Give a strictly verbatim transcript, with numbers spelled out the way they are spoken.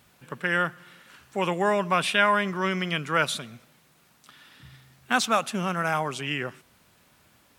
Prepare for the world by showering, grooming, and dressing. That's about two hundred hours a year.